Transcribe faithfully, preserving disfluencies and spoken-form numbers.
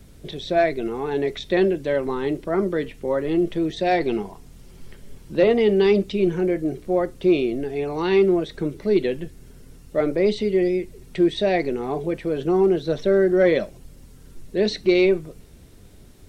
to Saginaw and extended their line from Bridgeport into Saginaw. Then in nineteen fourteen, a line was completed from Bay City to Saginaw, which was known as the Third Rail. This gave